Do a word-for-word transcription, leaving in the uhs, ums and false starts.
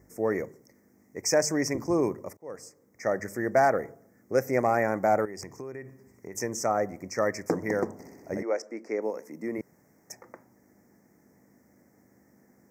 for you. Accessories include, of course, a charger for your battery. Lithium-ion battery is included. It's inside. You can charge it from here. A U S B cable if you do need